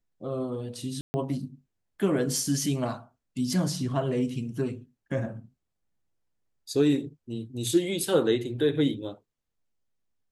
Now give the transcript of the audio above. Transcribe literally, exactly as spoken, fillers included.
呃，其实我比个人私心啦，比较喜欢雷霆队。所以你你是预测雷霆队会赢啊？